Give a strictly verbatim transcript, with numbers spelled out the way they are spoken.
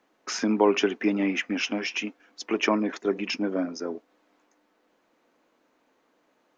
Symbol cierpienia i śmieszności splecionych w tragiczny węzeł.